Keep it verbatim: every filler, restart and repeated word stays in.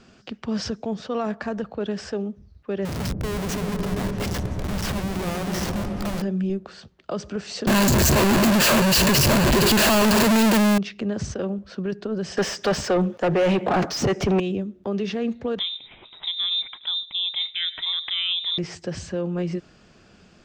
que possa consolar cada coração por essas perdas inevitáveis, aos familiares, aos amigos, aos profissionais da saúde de forma especial. E que falo também da minha indignação sobre toda essa situação da B R quatrocentos e setenta e seis, onde já implorei licitação, mas